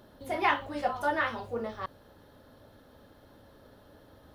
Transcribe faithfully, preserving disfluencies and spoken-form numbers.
ฉันอยากคุยกับเจ้านายของคุณนะคะ